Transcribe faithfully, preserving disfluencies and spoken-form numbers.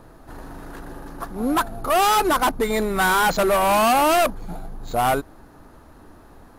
Nako, nakatingin na sa loob. Sa